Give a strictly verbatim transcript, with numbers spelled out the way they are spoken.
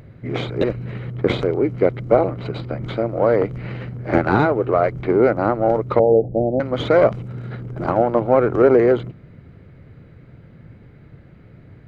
You see, just say, we've got to balance this thing some way, and I would like to, and I want to call this man in myself, and I want to know what it really is.